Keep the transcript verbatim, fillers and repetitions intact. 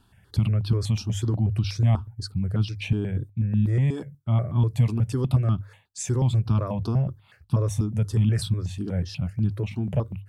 алтернатива, всъщност и да го уточня. Искам да кажа, че не е алтернативата на сериозната работа, това да, се, да ти е лесно да си играеш шах. Не точно обратно.